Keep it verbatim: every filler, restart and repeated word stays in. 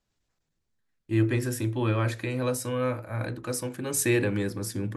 E eu penso assim, pô, eu acho que é em relação à, à educação financeira mesmo, assim, um